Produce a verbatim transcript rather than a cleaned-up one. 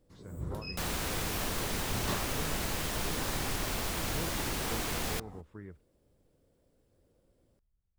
Available free of